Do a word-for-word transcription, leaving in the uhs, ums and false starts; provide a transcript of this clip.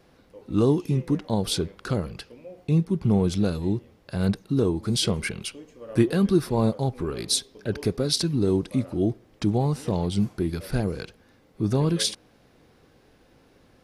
low input offset current, input noise level and low consumptions. The amplifier operates at capacitive load equal to one thousand picofarad without ex